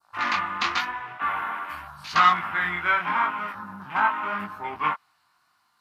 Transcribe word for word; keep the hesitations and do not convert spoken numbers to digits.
Something that happened, happened for the